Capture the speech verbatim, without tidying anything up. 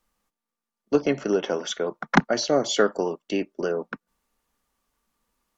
Looking through the telescope, I saw a circle of deep blue.